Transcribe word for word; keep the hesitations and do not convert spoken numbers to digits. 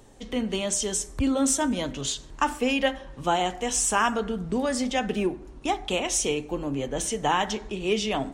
de tendências e lançamentos. A feira vai até sábado, doze de abril, e aquece a economia da cidade e região.